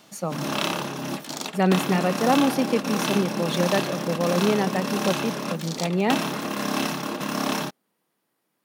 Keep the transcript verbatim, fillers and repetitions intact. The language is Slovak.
som. Zamestnávateľa musíte písomne požiadať o povolenie na takýto typ podnikania